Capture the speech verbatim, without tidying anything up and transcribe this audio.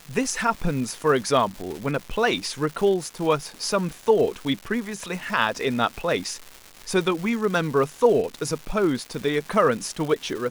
This happens, for example, when a place recalls to us some thought we previously had in that place, so that we remember a thought as opposed to the occurrence to which it refers.